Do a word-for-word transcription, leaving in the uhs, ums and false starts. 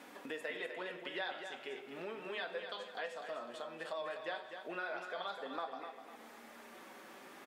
desde ahí le pueden pillar, así que muy muy atentos a esa zona. Nos han dejado ver ya una de las cámaras del mapa.